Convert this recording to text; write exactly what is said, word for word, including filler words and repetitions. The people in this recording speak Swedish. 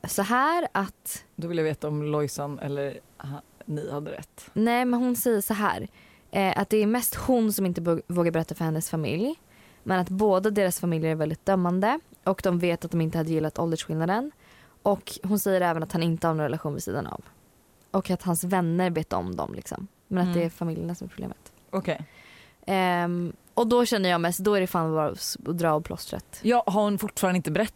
så här att... Då vill jag veta om Lojsan eller aha, ni hade rätt. Nej, men hon säger så här. Eh, att det är mest hon som inte bo- vågar berätta för hennes familj. Men att båda deras familjer är väldigt dömande. Och de vet att de inte hade gillat åldersskillnaden. Och hon säger även att han inte har någon relation vid sidan av. Och att hans vänner vet om dem liksom. Men att mm. det är familjerna som är problemet. Okej. Okay. Um, och då känner jag mest, då är det fan bara att dra av plåstret. Ja, har hon fortfarande inte berättat